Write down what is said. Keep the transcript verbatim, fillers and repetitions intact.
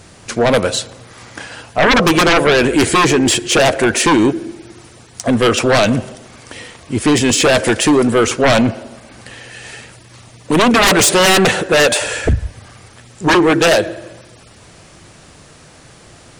each one of us. I want to begin over at Ephesians chapter two and verse one. Ephesians chapter two and verse one. We need to understand that we were dead.